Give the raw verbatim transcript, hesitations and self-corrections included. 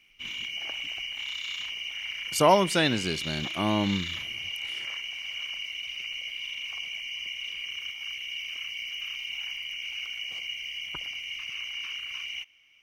So all I'm saying is this, man. Um,